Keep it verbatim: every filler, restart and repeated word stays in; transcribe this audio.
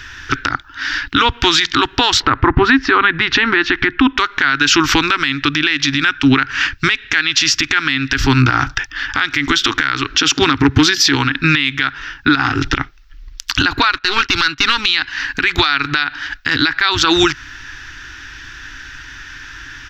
L'opposta proposizione dice invece che tutto accade sul fondamento di leggi di natura meccanicisticamente fondate. Anche in questo caso ciascuna proposizione nega l'altra. La quarta e ultima antinomia riguarda eh, la causa ultima